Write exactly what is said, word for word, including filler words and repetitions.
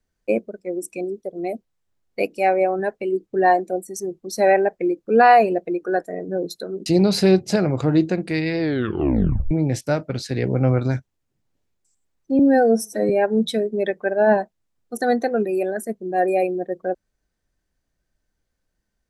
eh, porque busqué en internet de que había una película, entonces me puse a ver la película y la película también me gustó mucho. Sí, no sé, a lo mejor ahorita en qué streaming está, pero sería bueno verla. Y me gustaría mucho, me recuerda, justamente lo leí en la secundaria y me recuerda